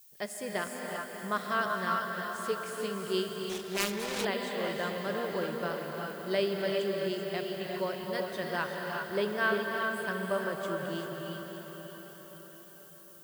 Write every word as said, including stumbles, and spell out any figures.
ꯑꯁꯤꯗ ꯃꯍꯥꯛꯅ ꯁꯤꯈꯁꯤꯡꯒꯤ ꯂꯥꯏꯅꯤꯡ ꯂꯥꯏꯁꯣꯜꯗ ꯃꯔꯨꯑꯣꯏꯕ ꯂꯩ ꯃꯆꯨꯒꯤ ꯑꯦꯄ꯭ꯔꯤꯀꯣꯠ ꯅꯠꯇ꯭ꯔꯒ ꯂꯩꯉꯥꯝ ꯁꯪꯕ ꯃꯆꯨꯒꯤ